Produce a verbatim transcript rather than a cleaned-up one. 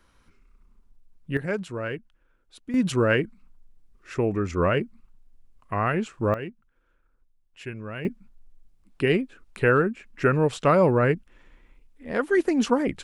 Your head's right, speed's right, shoulders right, eyes right, chin right, gait, carriage, general style right. Everything's right.